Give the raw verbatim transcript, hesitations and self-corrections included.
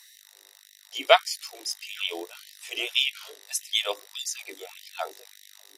Die Wachstumsperiode für die Reben ist jedoch außergewöhnlich lang.